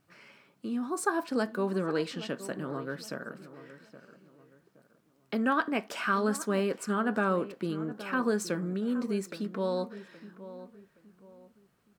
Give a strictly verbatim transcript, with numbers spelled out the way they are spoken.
You also have to let go of the relationships that no longer serve. And not in a callous way. It's not about being callous or mean to these people.